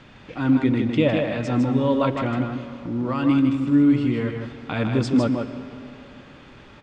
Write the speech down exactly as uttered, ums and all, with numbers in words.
I'm going to get as I'm a little electron running through here. I have this much